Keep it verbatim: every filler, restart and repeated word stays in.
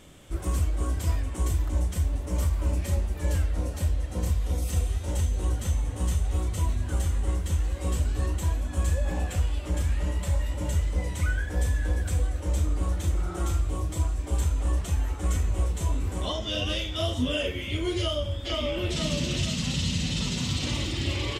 Baby, here we go. Here we go.